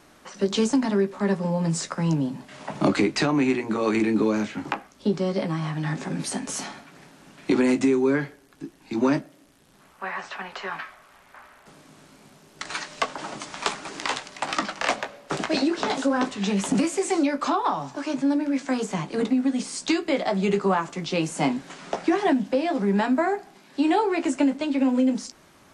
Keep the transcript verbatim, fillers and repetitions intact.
But Jason got a report of a woman screaming. Okay, tell me he didn't go, he didn't go after him. He did, and I haven't heard from him since. You have any idea where he went? Warehouse twenty-two. Wait, you can't go after Jason. This isn't your call. Okay, then let me rephrase that. It would be really stupid of you to go after Jason. You had him bailed, remember? You know Rick is going to think you're going to lead him...